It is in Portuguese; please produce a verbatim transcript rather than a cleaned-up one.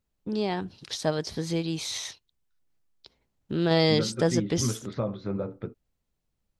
Yeah, gostava de fazer isso. Mas Andar de estás a patins, mas pensar. gostávamos de andar de patins.